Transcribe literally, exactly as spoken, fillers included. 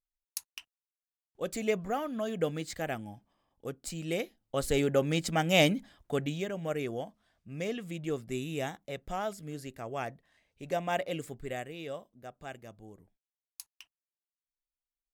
Otile Brown noyudo mich karang'o? Otile oseyudo mich mang'eny kod yiero moriwo Male Video of the Year e Pulse Music Award higa mar elufu piero ariyo gi apar gaboro.